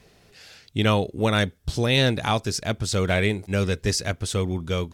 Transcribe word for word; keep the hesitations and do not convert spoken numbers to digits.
You know, when I planned out this episode, I didn't know that this episode would go